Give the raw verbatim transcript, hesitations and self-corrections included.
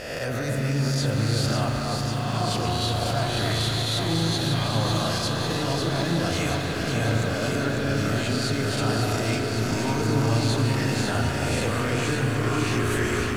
Everything that's ever stopped. Hospitals, factories, schools, and power lines. They all depend on you. Canada, emergency or time of day, you're the ones who get it done. Get a pressure, you're free.